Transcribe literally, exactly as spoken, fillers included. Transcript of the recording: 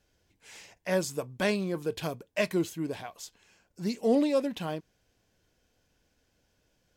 as the banging of the tub echoes through the house. The only other time